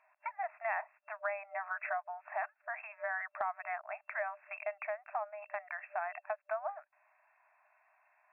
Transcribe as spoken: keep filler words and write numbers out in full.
In this nest, the rain never troubles him, for he very providently drills the entrance on the underside of the limb.